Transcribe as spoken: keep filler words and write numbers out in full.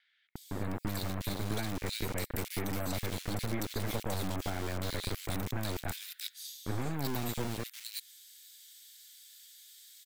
kuten nyt mies on niin blanketti-rekryttiin nimenomaan heittämässä vilkkuisen koko homman päälle ja rekryttää nyt näitä. Ja vielä ollaan niin kuin